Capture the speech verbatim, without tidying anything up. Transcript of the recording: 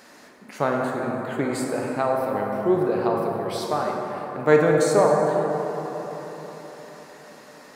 trying to increase the health or improve the health of your spine. And by doing so,